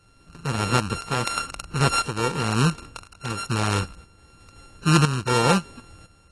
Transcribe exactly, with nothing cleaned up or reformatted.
Then I had the pork vegetable in with my eating bowl.